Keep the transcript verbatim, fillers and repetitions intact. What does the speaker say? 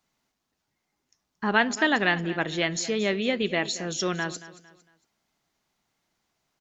Abans de la gran divergència hi havia diverses zones.